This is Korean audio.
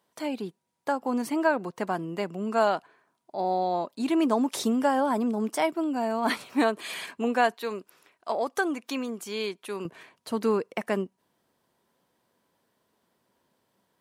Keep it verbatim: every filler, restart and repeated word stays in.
스타일이 있다고는 생각을 못 해봤는데 뭔가 어, 이름이 너무 긴가요? 아니면 너무 짧은가요? 아니면 뭔가 좀 어, 어떤 느낌인지 좀 저도 약간